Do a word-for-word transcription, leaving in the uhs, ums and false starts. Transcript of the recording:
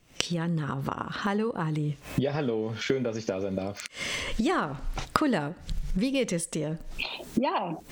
Kianawa. Hallo Ali. Ja, hallo. Schön, dass ich da sein darf. Ja, Kulla, wie geht es dir? Ja,